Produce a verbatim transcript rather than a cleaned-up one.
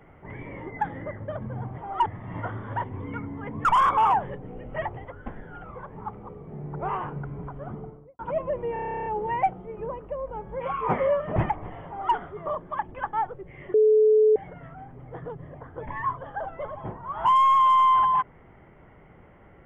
Giving me a wish, you let go of my freaking. Oh my god!